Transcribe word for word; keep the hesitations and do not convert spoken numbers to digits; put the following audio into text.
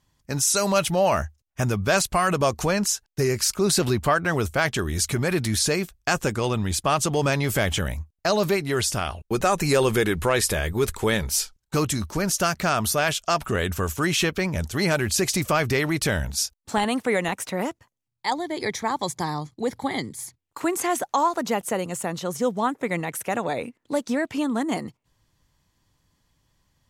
and so much more. And the best part about Quince, they exclusively partner with factories committed to safe, ethical, and responsible manufacturing. Elevate your style without the elevated price tag with Quince. Go to quince.com slash upgrade for free shipping and three sixty-five day returns. Planning for your next trip? Elevate your travel style with Quince. Quince has all the jet-setting essentials you'll want for your next getaway, like European linen,